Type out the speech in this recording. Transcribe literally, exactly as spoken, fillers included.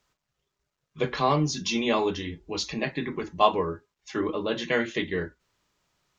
The Khan's genealogy was connected with Babur through a legendary figure.